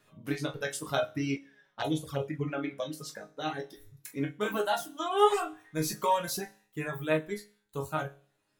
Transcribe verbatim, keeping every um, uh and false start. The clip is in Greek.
βρεις να πετάξεις το χαρτί, αλλιώς το χαρτί μπορεί να μείνει πάνω στα σκατά και είναι... Με φαντάσου να σηκώνεσαι και να βλέπεις το χαρτί.